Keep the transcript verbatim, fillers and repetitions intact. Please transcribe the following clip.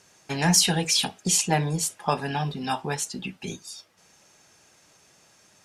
Une insurrection islamiste provenant du nord-ouest du pays.